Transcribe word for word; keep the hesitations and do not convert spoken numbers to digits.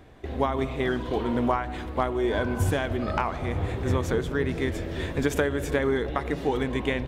Why we're here in Portland and why why we're um, serving out here as well, so it's really good. And just over today, we're back in Portland again.